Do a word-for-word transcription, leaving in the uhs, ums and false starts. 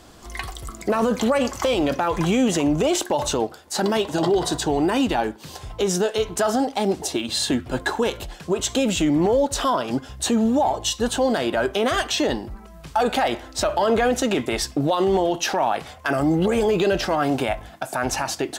Now, the great thing about using this bottle to make the water tornado is that it doesn't empty super quick, which gives you more time to watch the tornado in action. Okay, so I'm going to give this one more try, and I'm really going to try and get a fantastic